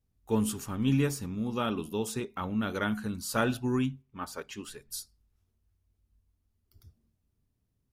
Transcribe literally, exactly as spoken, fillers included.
Con su familia se muda a los doce a una granja en Salisbury, Massachusetts.